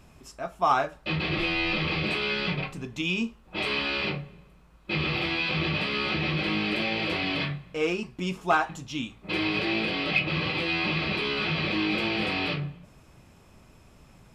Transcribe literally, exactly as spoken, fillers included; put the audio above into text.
It's F five to the D, A, B flat to G.